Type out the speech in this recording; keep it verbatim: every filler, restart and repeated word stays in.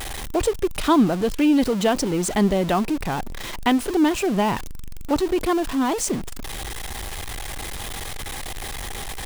What had become of the three little Jutterlys and their donkey cart, and for the matter of that, what had become of Hyacinth?